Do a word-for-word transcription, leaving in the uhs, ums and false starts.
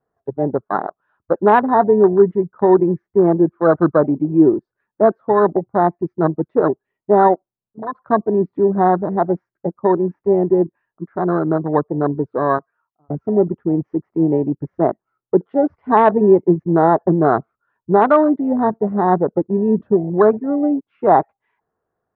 the vendor file, but not having a rigid coding standard for everybody to use. That's horrible practice number two. Now, most companies do have, have a, a coding standard. I'm trying to remember what the numbers are, uh, somewhere between sixty and eighty percent. But just having it is not enough. Not only do you have to have it, but you need to regularly check